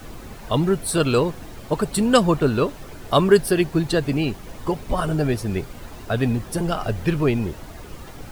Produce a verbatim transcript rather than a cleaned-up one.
అమృత్సర్లో ఒక చిన్న హోటల్లో అమృత్సరీ కుల్చా తిని గొప్ప ఆనందం వేసింది. అది నిజంగా అదిరిపోయింది.